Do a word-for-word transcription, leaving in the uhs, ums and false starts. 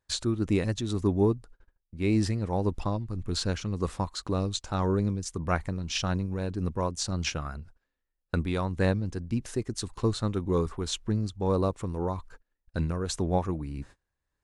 stood at the edges of the wood, gazing at all the pomp and procession of the foxgloves towering amidst the bracken and shining red in the broad sunshine, and beyond them into deep thickets of close undergrowth where springs boil up from the rock and nourish the water-weed.